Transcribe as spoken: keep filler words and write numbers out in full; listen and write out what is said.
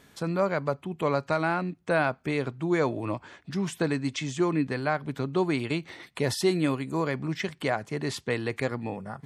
Sampdoria ha battuto l'Atalanta per due a uno, giuste le decisioni dell'arbitro Doveri che assegna un rigore ai blucerchiati ed espelle Carmona.